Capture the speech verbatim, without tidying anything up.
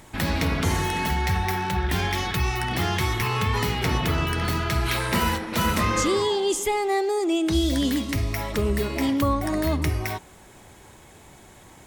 小さな胸に今宵も